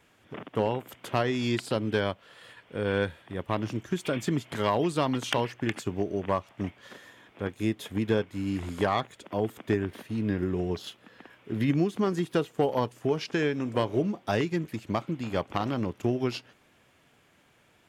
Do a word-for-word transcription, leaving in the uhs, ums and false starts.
Dorf Tai ist an der äh, japanischen Küste ein ziemlich grausames Schauspiel zu beobachten. Da geht wieder die Jagd auf Delfine los. Wie muss man sich das vor Ort vorstellen und warum eigentlich machen die Japaner notorisch